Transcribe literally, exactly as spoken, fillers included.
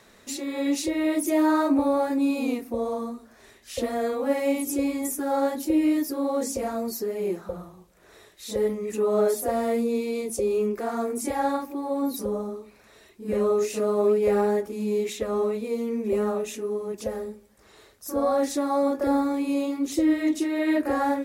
是释迦牟尼佛，身为金色具足相随好，身着三衣金刚加辅座，右手压地手印妙树瞻，左手灯印持枝干